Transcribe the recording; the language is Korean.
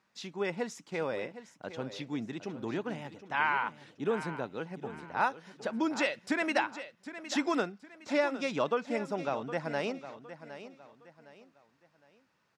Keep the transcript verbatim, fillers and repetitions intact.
지구의 헬스케어에 전 지구인들이 좀 노력을 해야겠다 이런 생각을 해봅니다. 자, 문제 드립니다. 지구는 태양계 여덟 개 행성 가운데 하나인